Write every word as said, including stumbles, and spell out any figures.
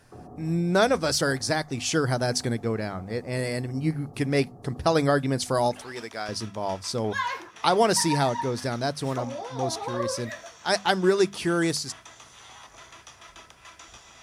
None of us are exactly sure how that's going to go down. It, and, and you can make compelling arguments for all three of the guys involved. So I want to see how it goes down. That's the one I'm most curious in. I, I'm really curious to